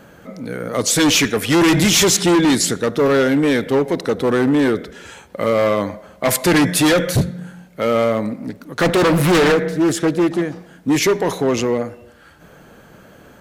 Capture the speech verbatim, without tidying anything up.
оценщиков, юридические лица, которые имеют опыт, которые имеют э, авторитет, э, которым верят, если хотите, ничего похожего.